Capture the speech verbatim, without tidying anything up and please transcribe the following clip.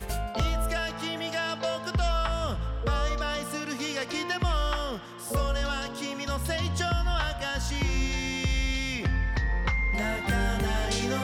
つか君が僕とバイバイする日が来ても、それは君の成長の証。